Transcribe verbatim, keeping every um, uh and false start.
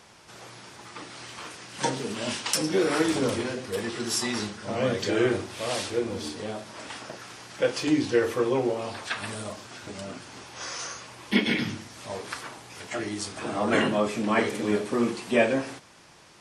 I'm good. How are you doing? Good. Ready for the season. Oh my God. My goodness. Yeah. Got teased there for a little while. I know. I know. All the trees. I'll make a motion, Mike, that we approve together.